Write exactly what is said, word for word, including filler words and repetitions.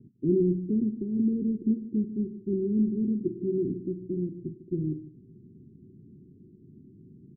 Wenn der Standby-Modus nicht mehr funktionieren würde, bekomme ich das relativ gleich.